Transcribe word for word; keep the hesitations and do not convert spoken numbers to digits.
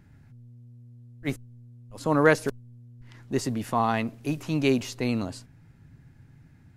So in a restoration, this would be fine. eighteen gauge stainless.